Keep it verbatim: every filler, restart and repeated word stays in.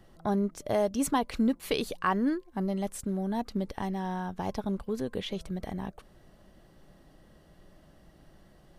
Und äh, diesmal knüpfe ich an, an den letzten Monat, mit einer weiteren Gruselgeschichte, mit einer